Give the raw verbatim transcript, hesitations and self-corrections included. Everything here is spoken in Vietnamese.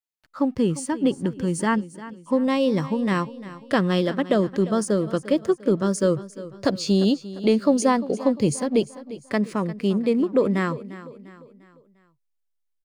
Không thể xác định được thời gian. Hôm nay là hôm nào? Cả ngày là bắt đầu từ bao giờ và kết thúc từ bao giờ? Thậm chí, đến không gian cũng không thể xác định. Căn phòng kín đến mức độ nào?